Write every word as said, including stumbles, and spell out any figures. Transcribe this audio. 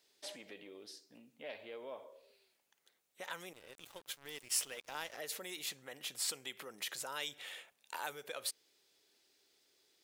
me videos, and yeah, here we are. Yeah, I mean, it looks really slick. I, it's funny that you should mention Sunday brunch, because I, I'm a bit obsessed